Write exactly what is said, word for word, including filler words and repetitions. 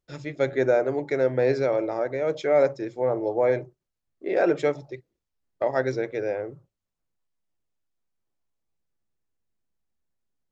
خفيفة كده، أنا ممكن أما يزهق ولا حاجة يقعد شوية على التليفون على الموبايل، يقلب شوية في التيك توك أو حاجة زي كده يعني.